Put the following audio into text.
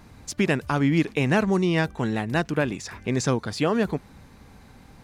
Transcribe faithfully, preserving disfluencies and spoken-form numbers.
aspiran a vivir en armonía con la naturaleza. En esta ocasión me acompaña